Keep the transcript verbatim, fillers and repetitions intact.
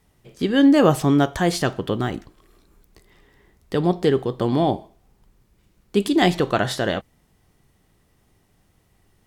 自分ではそんな大したことないって思ってることも、できない人からしたら